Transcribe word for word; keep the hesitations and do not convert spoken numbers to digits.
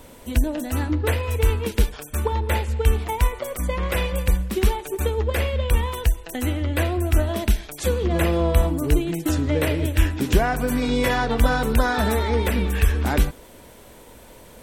You know that I'm ready. Why must we hesitate? You asked me to wait around a little longer, but too long will be too late. You're driving me out of my mind. I